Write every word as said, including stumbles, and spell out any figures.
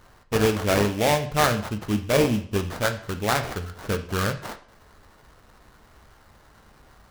"It is a long time since we bathed in Sanford Lasher," said Grant.